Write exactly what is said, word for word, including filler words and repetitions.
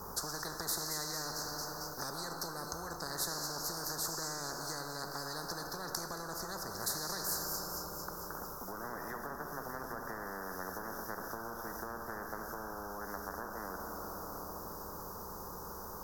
Después de que el P S N haya abierto la puerta a esa moción de censura y al adelanto electoral, ¿qué valoración hace? Así de raíz. Bueno, yo creo que es más o menos la que, la que podemos hacer todos y todas, eh, tanto en Nafarroa como en